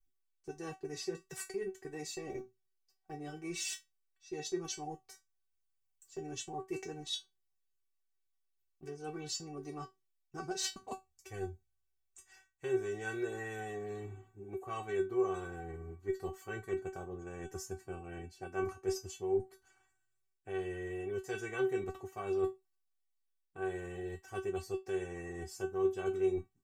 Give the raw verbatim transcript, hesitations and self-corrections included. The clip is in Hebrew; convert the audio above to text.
אתה יודע, כדי שיהיה תפקיד, כדי שאני ארגיש שיש לי משמעות, שאני משמעותית למישהו. וזה לא בגלל שאני מדהימה, ממש לא. כן. כן, זה עניין אה, מוכר וידוע, אה, ויקטור פרנקל כתב על זה את הספר, אה, שאדם מחפש משמעות. אה, אני רוצה את זה גם כן בתקופה הזאת. אה, התחלתי לעשות אה, סדנאות ג'אגלינג